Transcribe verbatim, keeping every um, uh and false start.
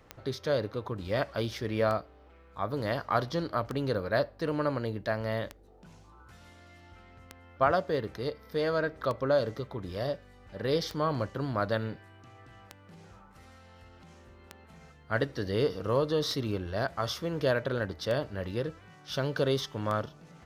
ஆர்டிஸ்டாக இருக்கக்கூடிய ஐஸ்வர்யா. அவங்க அர்ஜுன் அப்படிங்கிறவரை திருமணம் பண்ணிக்கிட்டாங்க. பல பேருக்கு ஃபேவரட் கப்புளாக இருக்கக்கூடிய ரேஷ்மா மற்றும் மதன். அடுத்தது ரோஜா சீரியலில் அஸ்வின் கேரக்டரில் நடித்த நடிகர் சங்கரேஷ் குமார்.